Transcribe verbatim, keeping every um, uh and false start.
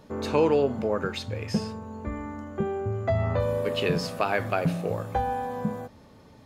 total border space, which is five by four.